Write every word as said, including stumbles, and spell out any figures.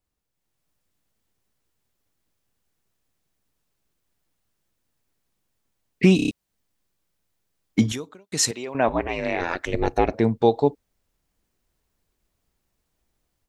Sí, yo creo que sería una buena idea aclimatarte un poco.